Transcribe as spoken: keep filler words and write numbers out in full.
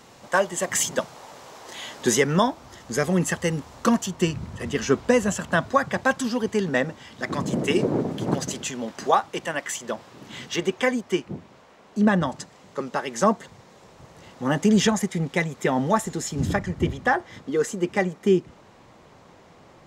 des accidents. Deuxièmement, nous avons une certaine quantité, c'est-à-dire je pèse un certain poids qui n'a pas toujours été le même. La quantité qui constitue mon poids est un accident. J'ai des qualités immanentes, comme par exemple, mon intelligence est une qualité en moi, c'est aussi une faculté vitale, mais il y a aussi des qualités